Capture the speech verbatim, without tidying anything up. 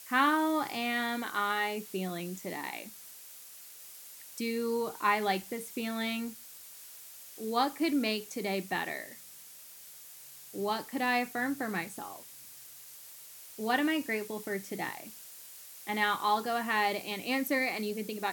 How am I feeling today? Do I like this feeling? What could make today better? What could I affirm for myself? What am I grateful for today? And now I'll go ahead and answer, and you can think about